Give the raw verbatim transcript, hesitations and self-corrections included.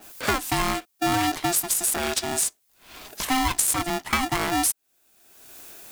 welfare, and inclusive societies, through its seven programs.